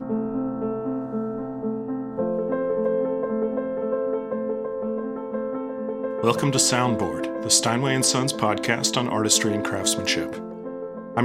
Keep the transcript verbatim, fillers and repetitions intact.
Welcome to Soundboard, the Steinway and Sons podcast on artistry and craftsmanship.